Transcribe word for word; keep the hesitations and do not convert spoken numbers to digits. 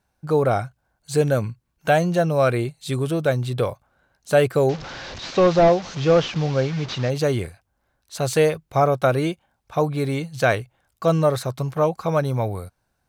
गौड़ा (जोनोम दाइन जानुवारि जिगुजौ दाइनजिद'), जायखौ सजाव यश मुङै मिथिनाय जायो, सासे भारतारि फावगिरि जाय कन्नड़ सावथुनफ्राव खामानि मावो।